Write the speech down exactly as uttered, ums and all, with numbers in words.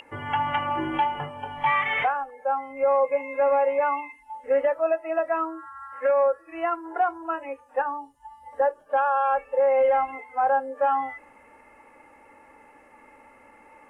कांतं योगीन्द्रवर्यं द्विजकुलतिलकं श्रोत्रियं ब्रह्मनिष्ठं दत्तात्रेयं स्मरन्तं